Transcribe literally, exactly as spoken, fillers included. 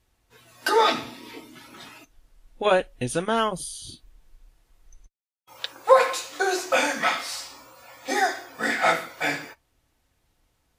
Come on! What is a mouse? What is a mouse? Here we have a